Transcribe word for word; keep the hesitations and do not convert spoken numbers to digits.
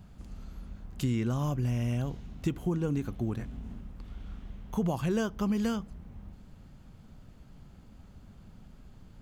กี่รอบแล้วที่พูดเรื่องนี้กับกูเนี่ยกูบอกให้เลิกก็ไม่เลิก